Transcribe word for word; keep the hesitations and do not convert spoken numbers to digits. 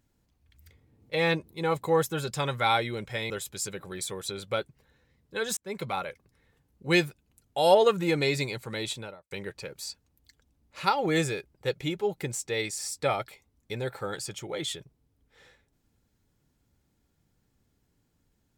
And, you know, of course, there's a ton of value in paying their specific resources, but, you know, just think about it. With all of the amazing information at our fingertips, how is it that people can stay stuck in their current situation?